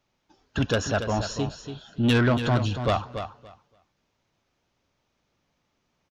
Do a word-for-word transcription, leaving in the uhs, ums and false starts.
Tout à sa pensée, ne l'entendit pas.